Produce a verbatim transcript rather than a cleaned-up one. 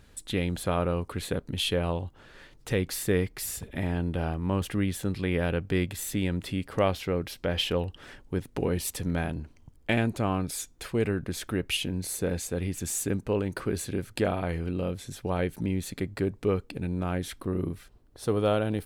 James Otto, Chrisette Michele, Take Six, and uh, most recently at a big C M T Crossroads special with Boyz two Men. Anton's Twitter description says that he's a simple, inquisitive guy who loves his wife, music, a good book, and a nice groove. So without any